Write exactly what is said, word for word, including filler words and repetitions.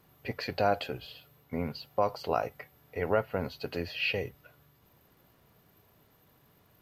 "Pyxidatus" means "box-like", a reference to this shape.